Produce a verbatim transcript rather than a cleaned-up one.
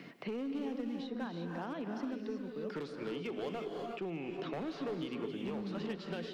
대응해야 되는 이슈가 아닌가 이런 생각도 해보고요. 그렇습니다. 이게 워낙 좀 당황스러운 일이거든요. 사실 지난